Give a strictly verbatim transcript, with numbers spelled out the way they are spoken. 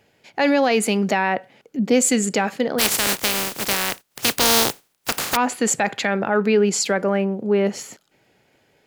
and realizing that this is definitely something that people across the spectrum are really struggling with.